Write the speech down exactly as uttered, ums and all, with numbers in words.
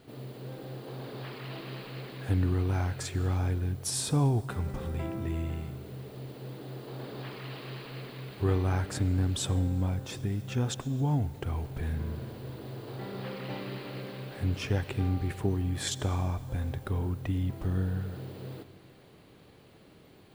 and relax your eyelids so completely, relaxing them so much they just won't open, and checking before you stop and go deeper.